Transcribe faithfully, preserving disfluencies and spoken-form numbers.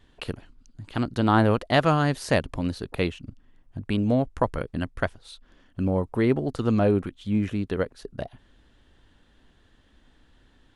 killer. I cannot deny that whatever I have said upon this occasion had been more proper in a preface, and more agreeable to the mode which usually directs it there.